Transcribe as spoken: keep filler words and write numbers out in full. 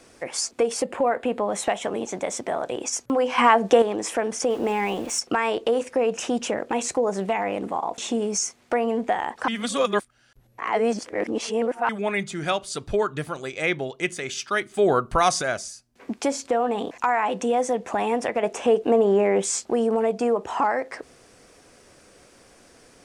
They support people with special needs and disabilities. We have games from Saint Mary's. My eighth grade teacher, my school is very involved. She's bringing the... Wanting to help support differently able, it's a straightforward process. Just donate. Our ideas and plans are going to take many years. We want to do a park.